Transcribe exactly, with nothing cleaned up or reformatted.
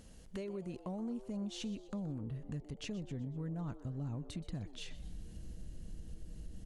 They were the only things she owned that the children were not allowed to touch.